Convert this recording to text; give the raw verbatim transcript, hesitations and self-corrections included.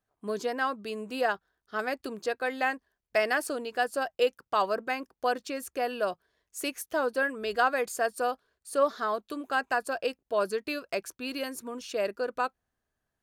म्हजें नांव बिंदिया हांवें तुमचे कडल्यान पॅनासोनीकाचो एक पावर बँक परचेज केल्लो सिक्स थावजंड मेगावॉट्साचो सो हांव तुमकां ताचो एक पॉजिटीव एक्सपिरियन्स म्हूण शेयर करपाक